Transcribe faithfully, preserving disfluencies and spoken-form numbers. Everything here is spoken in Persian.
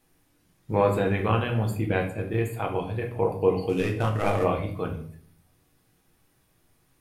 وازدگان مصیبت زده سواحل پر غلغله تان را راهی کنید.